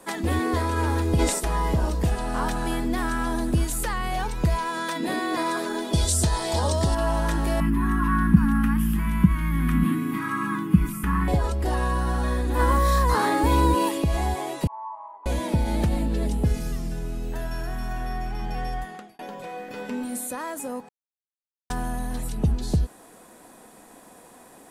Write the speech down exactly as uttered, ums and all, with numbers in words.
Sazoka